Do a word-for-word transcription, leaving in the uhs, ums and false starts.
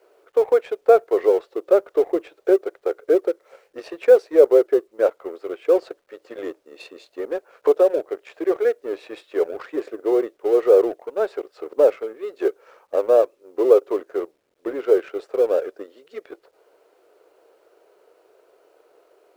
Кто хочет так, пожалуйста, так, кто хочет этак, так, этак. И сейчас я бы опять мягко возвращался к пятилетней системе, потому как четырехлетняя система, уж если говорить, положа руку на сердце, в нашем виде она была только ближайшая страна, это Египет.